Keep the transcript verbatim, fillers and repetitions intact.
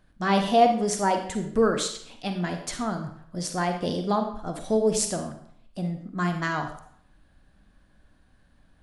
My head was like to burst, and my tongue was like a lump of holystone in my mouth.